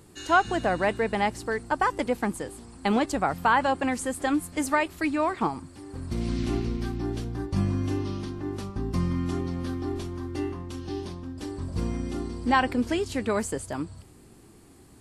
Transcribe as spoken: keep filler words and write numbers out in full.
Talk with our Red Ribbon expert about the differences and which of our five opener systems is right for your home. Now to complete your door system,